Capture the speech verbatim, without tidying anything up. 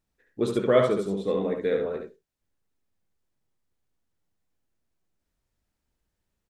What's the process on something like that like?